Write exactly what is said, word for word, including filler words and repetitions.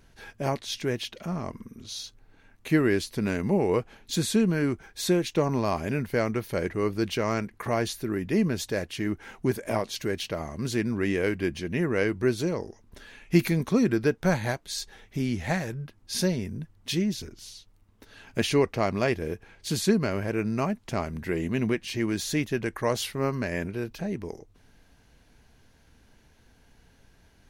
outstretched arms. Curious to know more, Susumu searched online and found a photo of the giant Christ the Redeemer statue with outstretched arms in Rio de Janeiro, Brazil. He concluded that perhaps he had seen Jesus. A short time later, Susumu had a nighttime dream in which he was seated across from a man at a table.